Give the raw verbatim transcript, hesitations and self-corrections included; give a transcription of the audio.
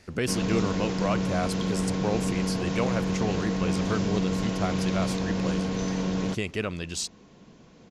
They're basically doing a remote broadcast because it's a world feed, so they don't have control of replays. I've heard more than a few times they've asked for replays. They can't get them. They just